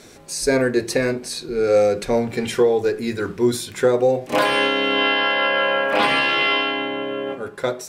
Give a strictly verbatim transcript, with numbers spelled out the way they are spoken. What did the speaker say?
center detent uh, tone control that either boosts the treble or cuts